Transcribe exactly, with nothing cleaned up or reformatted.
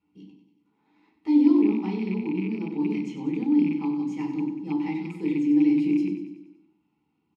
但也有人怀疑刘虎斌为了博眼球，扔了一条狗下肚，要拍成四十集的连续剧。